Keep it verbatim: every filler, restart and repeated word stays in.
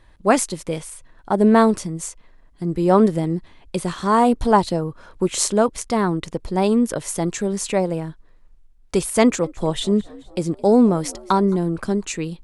West of this are the mountains, and beyond them is a high plateau which slopes down to the plains of Central Australia. This central portion is an almost unknown country,